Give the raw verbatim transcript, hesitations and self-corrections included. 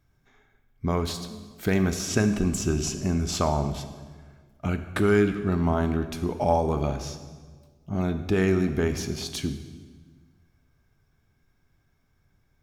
most famous sentences in the Psalms, a good reminder to all of us on a daily basis to